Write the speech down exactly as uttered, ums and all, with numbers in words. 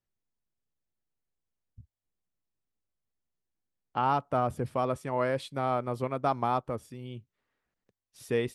Ah, tá. Você fala assim, oeste na, na zona da mata, assim. Sei.